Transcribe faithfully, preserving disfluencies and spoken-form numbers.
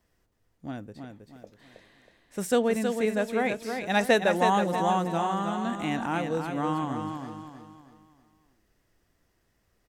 One of the two. One of the two. So still waiting so still to see if that's right. that's right. And I said and that I long said was long gone, gone, and I and was I wrong. Was wrong.